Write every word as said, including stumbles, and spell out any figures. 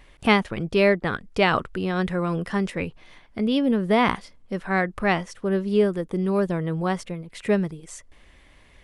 Catherine dared not doubt beyond her own country, and even of that, if hard pressed, would have yielded the northern and western extremities.